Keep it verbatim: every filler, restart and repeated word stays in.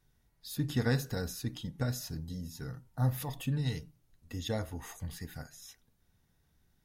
Ceux qui restent à ceux qui passent disent : infortunés ! déjà vos fronts s'effacent.